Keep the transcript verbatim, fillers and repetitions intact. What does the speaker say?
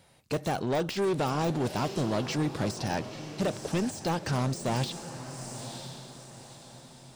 Get that luxury vibe without the luxury price tag. Hit up quince dot com slash